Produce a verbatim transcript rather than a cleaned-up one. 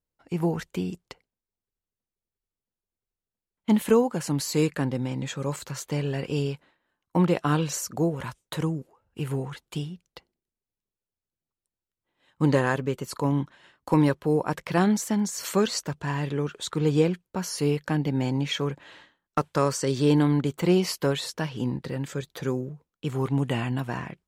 i vår tid. En fråga som sökande människor ofta ställer är om det alls går att tro i vår tid. Under arbetets gång kom jag på att kransens första pärlor skulle hjälpa sökande människor att ta sig igenom de tre största hindren för tro i vår moderna värld.